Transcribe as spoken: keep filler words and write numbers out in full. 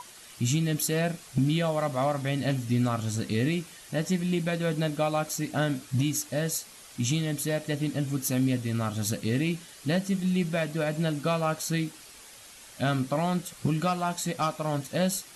يجينا بسعر مية وربعة وربعين ألف دينار جزائري. الهاتف اللي بعدو عندنا الجالاكسي ام عشرة اس يجينا بسعر ثلاثين ألف وتسعمية دينار جزائري. الهاتف اللي بعدو عندنا الجالاكسي ام ثلاثين والجالاكسي ا ثلاثين اس